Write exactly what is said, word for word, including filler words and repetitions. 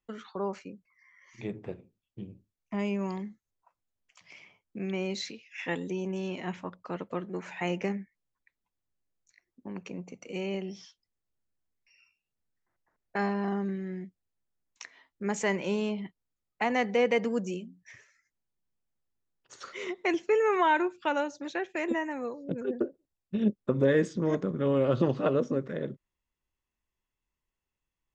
خرافي. جدا. مم. ايوه. ماشي، خليني افكر برضو في حاجة ممكن تتقال. أم مثلا ايه، انا الدادة دودي. الفيلم معروف خلاص، مش عارفة ايه اللي انا بقوله ده. طب ده اسمه، طب لو خلاص اتقال.